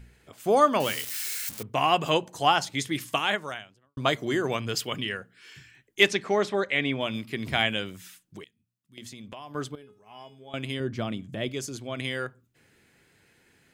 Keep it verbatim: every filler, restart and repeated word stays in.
Formerly, the Bob Hope Classic used to be five rounds. Mike Weir won this one year. It's a course where anyone can kind of win. We've seen Bombers win. Rahm won here. Johnny Vegas has won here.